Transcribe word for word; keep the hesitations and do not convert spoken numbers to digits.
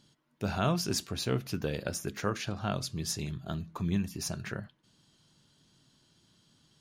The house is preserved today as the Churchill House Museum and Community Centre.